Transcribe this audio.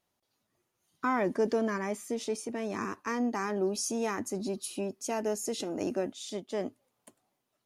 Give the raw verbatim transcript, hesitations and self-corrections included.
阿尔戈多纳莱斯是西班牙安达卢西亚自治区加的斯省的一个市镇。